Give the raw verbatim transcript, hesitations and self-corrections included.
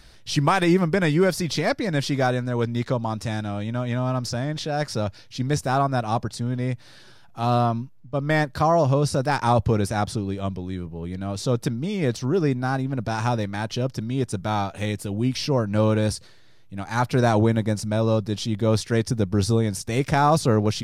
She might have even been a U F C champion if she got in there with Nico Montano. You know, you know what I'm saying, Shaq? So she missed out on that opportunity. Um, but man, Karol Rosa, that output is absolutely unbelievable, you know? So to me, it's really not even about how they match up. To me, it's about, hey, it's a week short notice. You know, after that win against Melo, did she go straight to the Brazilian steakhouse, or was she